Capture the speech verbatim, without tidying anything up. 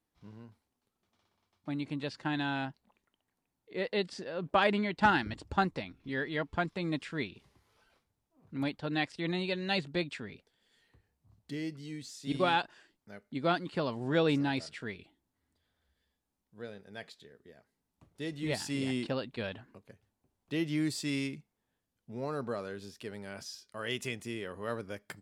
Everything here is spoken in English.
Mm-hmm. When you can just kind of, it, it's uh, biding your time. It's punting. You're you're punting the tree, and wait till next year, and then you get a nice big tree. Did you see? You go out. Nope. You go out and you kill a really Sorry, nice tree. Really, next year, yeah. Did you yeah, see? Yeah, kill it good. Okay. Did you see? Warner Brothers is giving us, or A T and T, or whoever the